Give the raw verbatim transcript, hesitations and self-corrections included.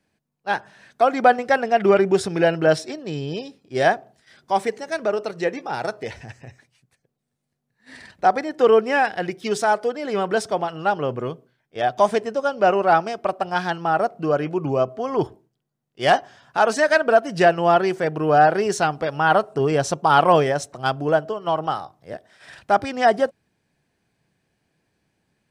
Nah, kalau dibandingkan dengan dua ribu sembilan belas ini ya, COVID-nya kan baru terjadi Maret ya. Tapi ini turunnya di Q satu ini lima belas koma enam loh bro. Ya, COVID itu kan baru rame pertengahan Maret dua ribu dua puluh. Ya, harusnya kan berarti Januari, Februari sampai Maret tuh ya separuh ya, setengah bulan tuh normal ya. Tapi ini aja